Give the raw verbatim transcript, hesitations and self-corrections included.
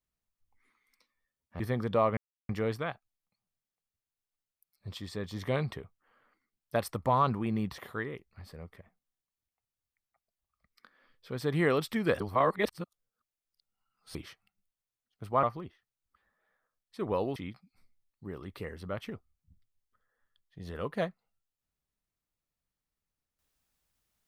Do you think the dog enjoys that? And she said she's going to. That's the bond we need to create. I said, okay. So I said, here, let's do this. Leash. Because why off leash? I said, well, well, she really cares about you. She said, okay.